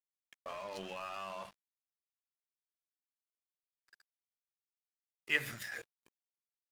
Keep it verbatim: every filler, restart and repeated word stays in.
Oh, wow. If